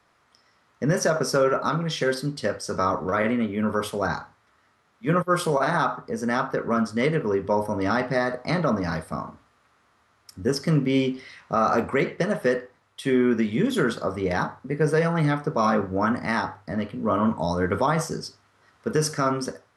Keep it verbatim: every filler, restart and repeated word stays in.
In this episode, I'm going to share some tips about writing a Universal app. Universal app is an app that runs natively both on the iPad and on the iPhone. This can be uh, a great benefit to the users of the app because they only have to buy one app and they can run on all their devices. But this comes